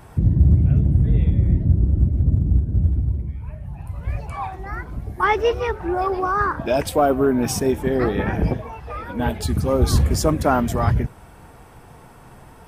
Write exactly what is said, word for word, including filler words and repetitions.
Why did it blow up? That's why we're in a safe area, not too close, because sometimes rockets